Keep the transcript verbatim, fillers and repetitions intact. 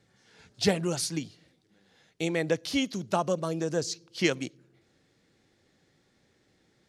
Generously. Amen. The key to double-mindedness, hear me.